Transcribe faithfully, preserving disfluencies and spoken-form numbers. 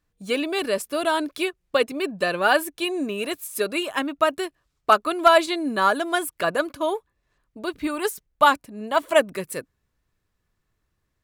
ییٚلہ مےٚ ریستوران کہ پٔتمہ دروازٕ کنۍ نیرتھ سیوٚدُے امہ پتہٕ پکن واجنہ نالہ منٛز قدم تھوو، بہٕ پھیورس پتھ نفرت گژھِتھ۔